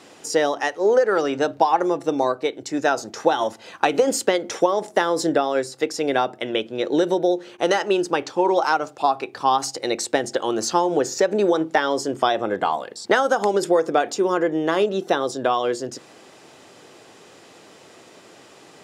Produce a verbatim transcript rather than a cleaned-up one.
Sale at literally the bottom of the market in two thousand twelve. I then spent twelve thousand dollars fixing it up and making it livable, and that means my total out-of-pocket cost and expense to own this home was seventy-one thousand five hundred dollars. Now the home is worth about two hundred ninety thousand dollars, and